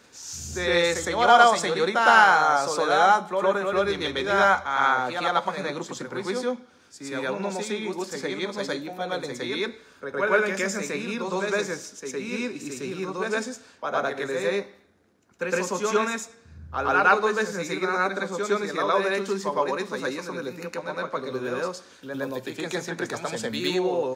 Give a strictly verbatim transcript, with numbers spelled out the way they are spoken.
De señora o señorita Soledad Flores Flores, bienvenida aquí a la página de Grupo Sin Prejuicio. Si alguno nos sigue y gusta seguirnos, allí pónganle en seguir. Recuerden que es en seguir dos veces, seguir y seguir dos veces, para que les dé tres opciones. Al dar dos veces en seguir, dan tres opciones, y al lado derecho dice favoritos, ahí es donde le tienen que poner para que los videos les notifiquen siempre que estamos en vivo.